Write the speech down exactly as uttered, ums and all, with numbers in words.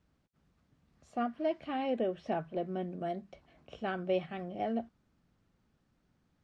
Safle Caer yw safle mynwent Llanfihangel